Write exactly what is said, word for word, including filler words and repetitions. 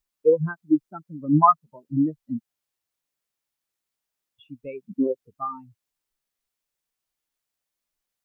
It will have to be something remarkable in this instance. She bade the girls goodbye.